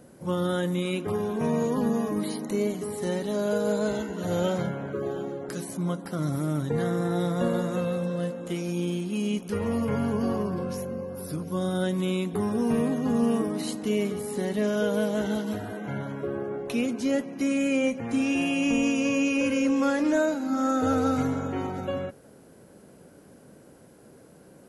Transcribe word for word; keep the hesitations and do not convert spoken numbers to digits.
Vane goshte sara kasmakana mate dost zubane goshte sara ke jate tir mana